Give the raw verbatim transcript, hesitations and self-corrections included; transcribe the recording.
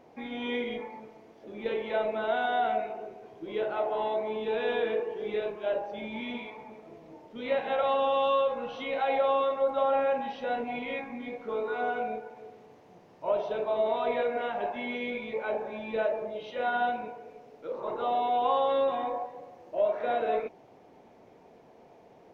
توی یمن، توی اقامیه، توی قطیع، توی عراق شیعیانو دارن شهید میکنن. عاشقای مهدی اذیت میشن. به خدا آخر